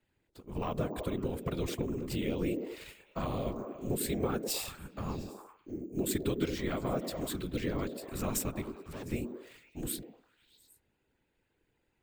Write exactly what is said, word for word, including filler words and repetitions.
Vláda, ktorý bol v predošlom dieli, musí mať, musí dodržiavať, musí dodržiavať zásady vedy, musí